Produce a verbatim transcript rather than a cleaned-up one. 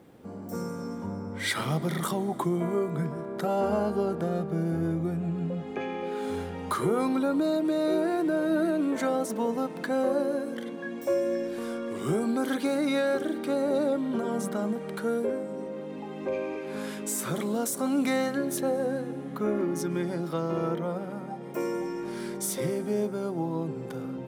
Жабырқау көңіл тағы да бүгін көңіліме менің жаз болып кір, өмірге еркем назданып көр, сырласқың келсе көзіме қара, себебі онда